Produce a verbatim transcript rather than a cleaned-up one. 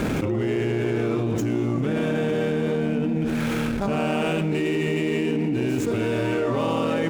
will to men, and in despair I